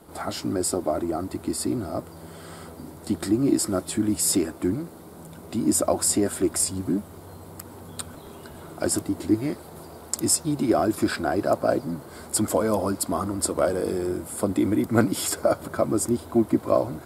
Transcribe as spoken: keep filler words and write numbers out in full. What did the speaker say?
Taschenmesser-Variante gesehen habe. Die Klinge ist natürlich sehr dünn, die ist auch sehr flexibel. Also die Klinge ist ideal für Schneidarbeiten, zum Feuerholz machen und so weiter. Von dem redet man nicht, da kann man es nicht gut gebrauchen.